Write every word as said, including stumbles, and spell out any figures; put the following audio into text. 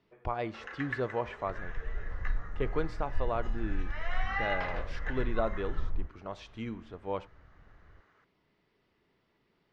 pais, tios, avós fazem. Que é quando se está a falar de, da escolaridade deles, tipo os nossos tios, avós,